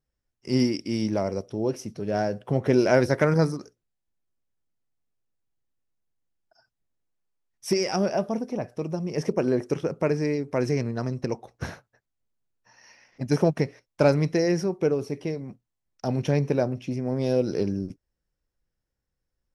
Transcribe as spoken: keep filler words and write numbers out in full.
Y, y la verdad tuvo éxito. Ya como que la- sacaron esas. Sí, a- aparte que el actor también, es que pa- el actor parece, parece genuinamente loco. Entonces como que transmite eso, pero sé que a mucha gente le da muchísimo miedo el, el